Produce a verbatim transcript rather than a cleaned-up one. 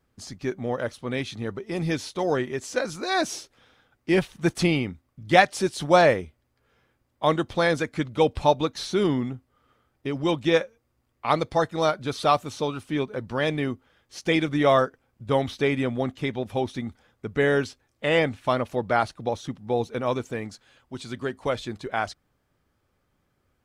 to get more explanation here, but in his story, it says this: if the team gets its way under plans that could go public soon, it will get on the parking lot just south of Soldier Field a brand new state-of-the-art dome stadium, one capable of hosting the Bears and Final Four basketball, Super Bowls, and other things, which is a great question to ask.